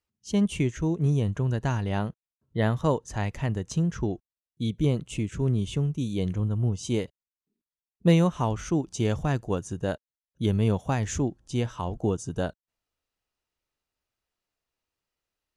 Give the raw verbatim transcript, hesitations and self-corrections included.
先取出你眼中的大梁，然后才看得清楚，以便取出你兄弟眼中的木屑。没有好树结坏果子的，也没有坏树结好果子的。